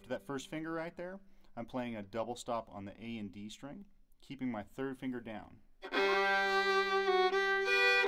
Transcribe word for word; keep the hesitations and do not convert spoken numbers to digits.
To that first finger right there, I'm playing a double stop on the A and D string, keeping my third finger down.